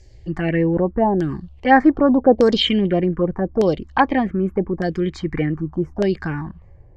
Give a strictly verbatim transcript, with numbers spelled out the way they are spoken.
alimentară europeană de a fi producători și nu doar importatori, a transmis deputatul Ciprian Titi Stoica.